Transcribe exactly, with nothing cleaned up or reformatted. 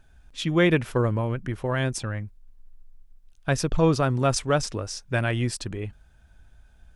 She waited for a moment before answering. I suppose I'm less restless than I used to be.